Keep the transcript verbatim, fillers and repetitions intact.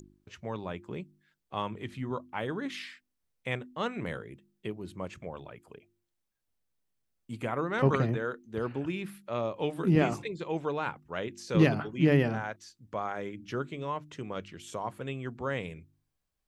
much more likely. Um, if you were Irish and unmarried, it was much more likely. You got to remember okay. their their belief uh, over yeah. these things overlap, right? So yeah. the belief yeah, yeah. that by jerking off too much, you're softening your brain